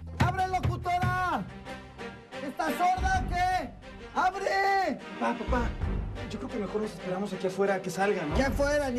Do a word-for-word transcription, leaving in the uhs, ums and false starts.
¡Abre, locutora! ¿Estás sorda o qué? ¡Abre! Papá, papá, yo creo que mejor nos esperamos aquí afuera a que salga, ¿no? ¿Qué afuera?